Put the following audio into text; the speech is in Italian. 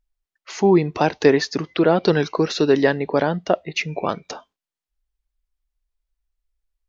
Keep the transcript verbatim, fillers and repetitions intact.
Fu in parte ristrutturato nel corso degli anni quaranta e cinquanta.